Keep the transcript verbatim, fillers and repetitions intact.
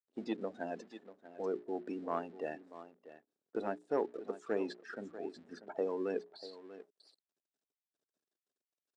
he did not add, or it will be my death. But I felt that the phrase trembled in his pale lips.